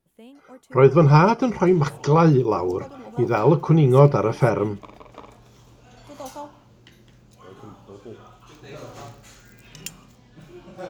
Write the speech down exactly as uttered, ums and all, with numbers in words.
Roedd fy nhad yn rhoi maglau lawr i ddal y cwningod ar y fferm.